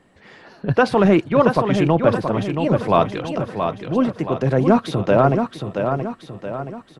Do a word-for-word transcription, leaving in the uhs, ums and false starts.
Tässä oli hei, Jonfa kysyi nopeasti tämmöistä inflaatiosta. Voisitteko tehdä jakson tai aina jakson tai aina jakson tai aina jakson